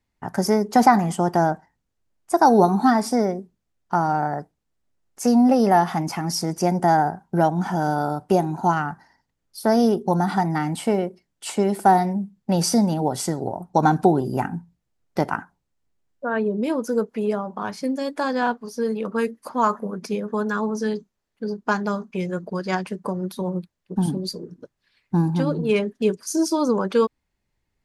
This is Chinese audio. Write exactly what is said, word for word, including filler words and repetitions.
啊。可是就像你说的，这个文化是呃经历了很长时间的融合变化，所以我们很难去区分你是你，我是我，我们不一样，对吧？对啊，也没有这个必要吧。现在大家不是也会跨国结婚啊，或是就是搬到别的国家去工作、读书嗯什么的，就嗯嗯也也不是说什么就